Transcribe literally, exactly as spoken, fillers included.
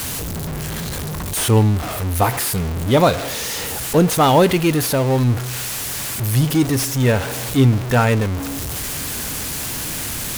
zum Wachsen. Jawohl. Und zwar heute geht es darum, wie geht es dir in deinem